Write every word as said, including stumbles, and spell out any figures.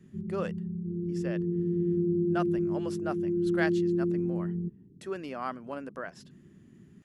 Good, he said. Nothing, almost nothing. Scratches, nothing more. Two in the arm and one in the breast.